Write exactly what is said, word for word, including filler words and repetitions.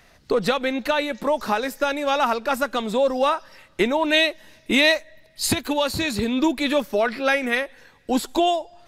तो जब इनका ये प्रो खालिस्तानी वाला हल्का सा कमजोर हुआ, इन्होंने ये सिख वर्सेस हिंदू की जो फॉल्ट लाइन है उसको